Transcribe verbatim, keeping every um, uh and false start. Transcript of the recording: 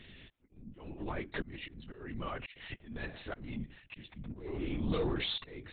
don't like commissions very much, and that's, I mean, just way lower stakes